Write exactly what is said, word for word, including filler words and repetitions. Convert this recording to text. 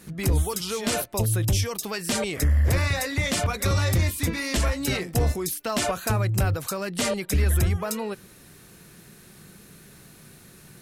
вбил. Вот же выспался, черт возьми. Эй, олень, по голове себе ебани. Похуй, встал, похавать надо, в холодильник лезу, ебануло.